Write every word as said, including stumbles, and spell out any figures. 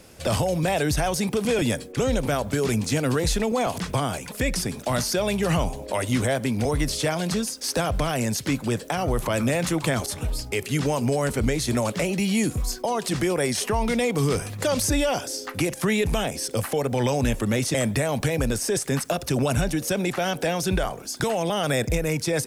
The Home Matters Housing Pavilion. Learn about building generational wealth, buying, fixing, or selling your home. Are you having mortgage challenges? Stop by and speak with our financial counselors. If you want more information on A D Us or to build a stronger neighborhood, come see us. Get free advice, affordable loan information, and down payment assistance up to one hundred seventy-five thousand dollars. Go online at N H S